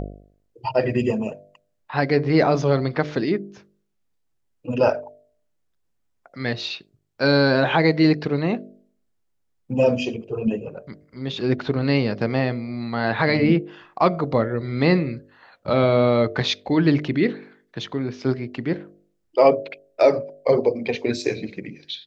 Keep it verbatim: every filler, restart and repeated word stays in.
الحاجة دي جماد. حاجة دي أصغر من كف الإيد؟ لا. ماشي. أه الحاجة دي إلكترونية؟ لا مش إلكترونية لا. م- مش إلكترونية، تمام. الحاجة مم. دي أكبر من أه كشكول الكبير، كشكول السلك الكبير؟ أك... أك... أكبر من كشكول السيف الكبير.